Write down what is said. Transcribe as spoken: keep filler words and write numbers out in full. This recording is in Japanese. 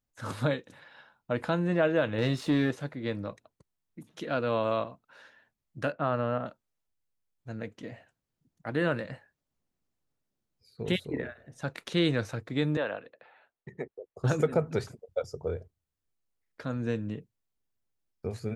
お前、あれ完全にあれだよね。練習削減の、きあの、だ、あの、なんだっけ。あれだね。経費だそうそよね。削、経費の削減だよね、あれ。う。コストカ完全に。ットしてたから、そこで。完全に。そうそう。